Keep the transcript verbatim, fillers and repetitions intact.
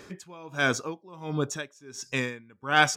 Big twelve has Oklahoma, Texas, and Nebraska.